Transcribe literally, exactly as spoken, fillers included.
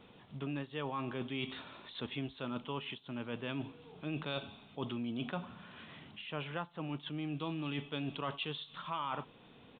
Dumnezeu a îngăduit să fim sănătoși și să ne vedem încă o duminică și aș vrea să mulțumim Domnului pentru acest har